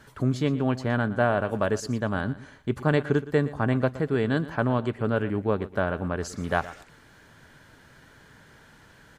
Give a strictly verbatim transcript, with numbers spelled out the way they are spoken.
동시행동을 제한한다라고 말했습니다만 이 북한의 그릇된 관행과 태도에는 단호하게 변화를 요구하겠다라고 말했습니다.